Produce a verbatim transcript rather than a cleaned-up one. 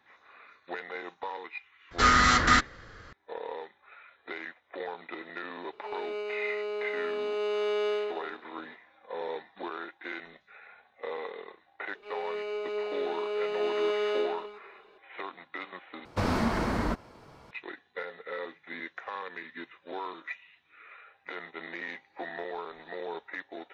when they abolished slavery, um, they formed a new approach to slavery, um, where it uh, picked on the poor in order for certain businesses. And as the economy gets worse, then the need for more and more people